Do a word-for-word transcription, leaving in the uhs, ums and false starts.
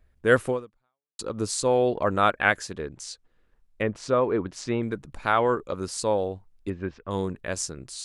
Therefore, the powers of the soul are not accidents, and so it would seem that the power of the soul is its own essence.